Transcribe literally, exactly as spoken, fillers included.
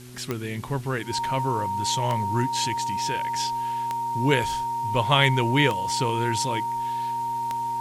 where they incorporate this cover of the song Route sixty-six with Behind the Wheel. So there's like